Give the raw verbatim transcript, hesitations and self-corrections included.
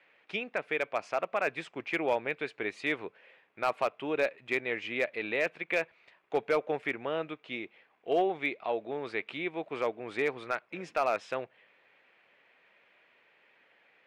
quinta-feira passada para discutir o aumento expressivo na fatura de energia elétrica. Copel confirmando que houve alguns equívocos, alguns erros na instalação